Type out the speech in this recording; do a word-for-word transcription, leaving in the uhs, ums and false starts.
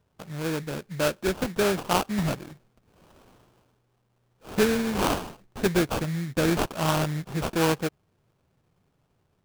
but, but if it goes hot and heavy, his prediction based on historical